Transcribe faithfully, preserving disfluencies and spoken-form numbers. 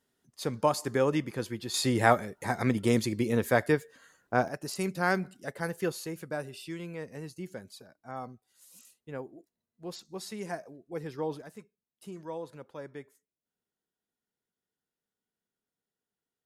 some bustability because we just see how how many games he can be ineffective. Uh, at the same time, I kind of feel safe about his shooting and his defense. Um, you know, we'll we'll see how, what his role is. I think team role is going to play a big